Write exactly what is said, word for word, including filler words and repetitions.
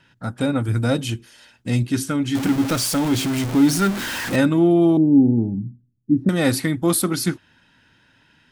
até, na verdade, é em questão de tributação, esse tipo de coisa, é no I C M S, que é o Imposto sobre